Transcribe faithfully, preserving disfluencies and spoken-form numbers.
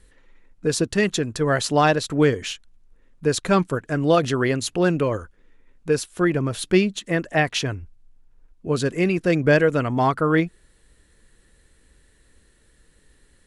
this attention to our slightest wish, this comfort and luxury and splendor, this freedom of speech and action. Was it anything better than a mockery?